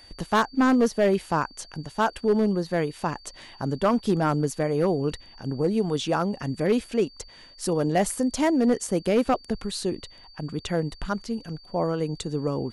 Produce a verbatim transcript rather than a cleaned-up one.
The fat man was very fat, and the fat woman was very fat, and the donkey man was very old, and William was young and very fleet. So in less than ten minutes they gave up the pursuit and returned panting and quarrelling to the road.